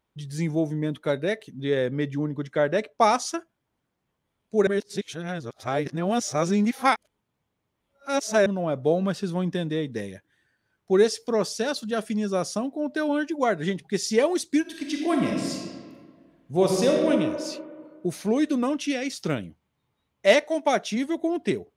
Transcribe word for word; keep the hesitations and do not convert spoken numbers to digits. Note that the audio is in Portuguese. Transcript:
de desenvolvimento Kardec, de, é, mediúnico de Kardec, passa por essa não é bom, mas vocês vão entender a ideia. Por esse processo de afinização com o teu anjo de guarda. Gente, porque se é um espírito que te conhece, você o conhece, o fluido não te é estranho, é compatível com o teu.